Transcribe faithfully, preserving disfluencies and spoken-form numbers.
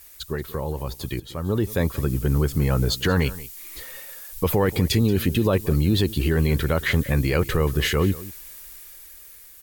It's great for all of us to do. So I'm really thankful that you've been with me on this journey. Before I continue, if you do like the music you hear in the introduction and the outro of the show, you